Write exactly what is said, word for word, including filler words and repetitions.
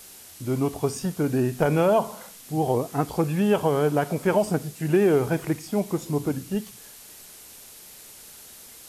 de notre site des tanneurs pour introduire la conférence intitulée « Réflexion cosmopolitique ».